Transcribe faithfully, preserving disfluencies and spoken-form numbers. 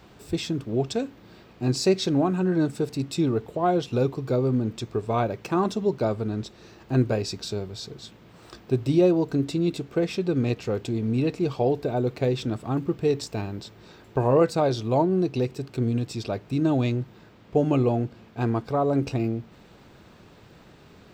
efficient water, and Section one hundred fifty-two requires local government to provide accountable governance and basic services. The D A will continue to pressure the Metro to immediately halt the allocation of unprepared stands, prioritize long-neglected communities like Dinaweng, Pomalong, and Makralankleng,